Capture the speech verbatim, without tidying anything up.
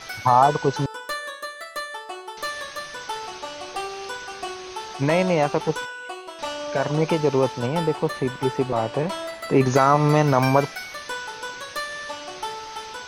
Hard कुछ नहीं। नहीं नहीं, ऐसा कुछ करने की जरूरत नहीं है, देखो सीधी सी बात है। तो एग्जाम में नंबर